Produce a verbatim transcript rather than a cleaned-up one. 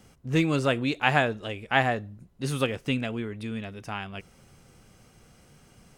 the thing was like we I had like I had this was like a thing that we were doing at the time. Like